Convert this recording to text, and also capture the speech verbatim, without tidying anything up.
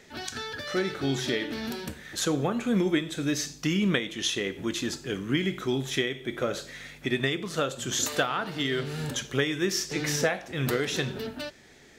Pretty cool shape. So once we move into this D major shape, which is a really cool shape because it enables us to start here to play this exact inversion